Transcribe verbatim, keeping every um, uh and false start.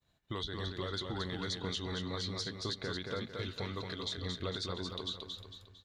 Los ejemplares juveniles consumen más insectos que habitan el fondo que los ejemplares adultos.